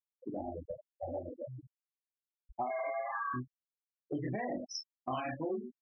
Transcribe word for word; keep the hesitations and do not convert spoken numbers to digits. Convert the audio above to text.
It depends. I believe